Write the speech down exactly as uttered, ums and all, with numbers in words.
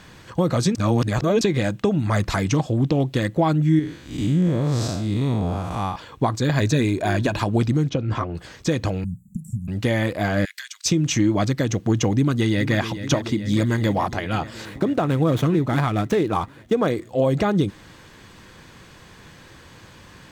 我哋頭先有即係其實都唔係提咗好多嘅關於啊，或者係即係誒日後會點樣進行，即係同嘅誒繼續簽署或者繼續會做啲乜嘢嘢嘅合作協議咁樣嘅話題啦。咁但係我又想了解下啦，即係嗱，因為外間仍